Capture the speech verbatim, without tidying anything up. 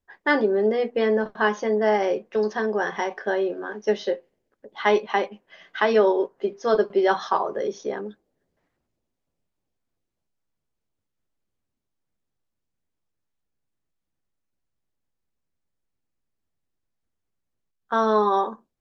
那你们那边的话，现在中餐馆还可以吗？就是还还还有比做的比较好的一些吗？哦，